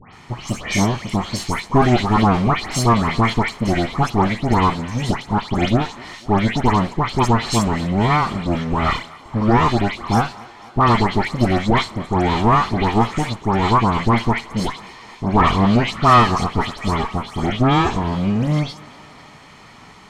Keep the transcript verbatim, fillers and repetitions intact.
Voilà, un message en fait, voilà, entre les deux, un limite,